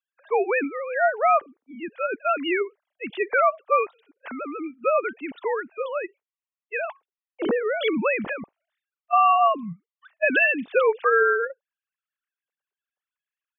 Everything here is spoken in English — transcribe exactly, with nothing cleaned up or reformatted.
Go win early on round. Yes, that's on you. They kick it off the post, and then the other team scored, so like, you know, they really blamed him. Um, and then, so for,